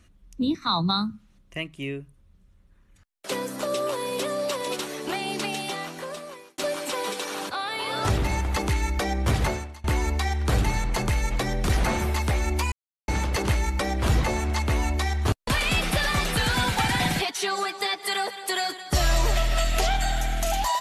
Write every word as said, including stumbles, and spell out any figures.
你好吗 ？Thank you.